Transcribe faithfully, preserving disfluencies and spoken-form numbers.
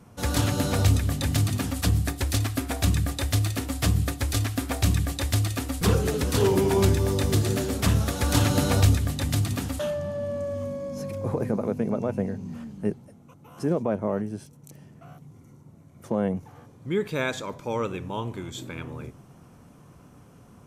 Like about my finger, about my finger. It, they don't bite hard. He's just playing. Meerkats are part of the mongoose family.